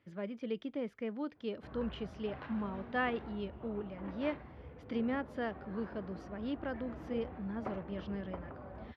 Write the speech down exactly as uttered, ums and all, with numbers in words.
Производители китайской водки, в том числе Маотай и У Лянье, стремятся к выходу своей продукции на зарубежный рынок.